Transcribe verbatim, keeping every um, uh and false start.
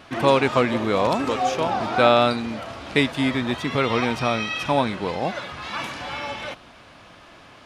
팀파울에 걸리고요. 그렇죠. 일단 케이티도 이제 팀파울에 걸리는 상황, 상황이고요.